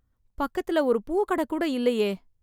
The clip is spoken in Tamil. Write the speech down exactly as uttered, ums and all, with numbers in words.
பக்கத்துல ஒரு பூ கடை கூட இல்லையே.